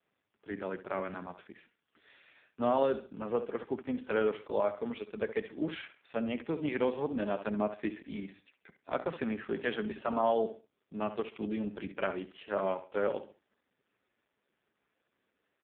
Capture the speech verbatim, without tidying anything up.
pridali práve na Matfis. No ale nazad trošku k tým stredoškolákom, že teda keď už sa niekto z nich rozhodne na ten Matfis ísť, ako si myslíte, že by sa mal na to štúdium pripraviť? A to je od...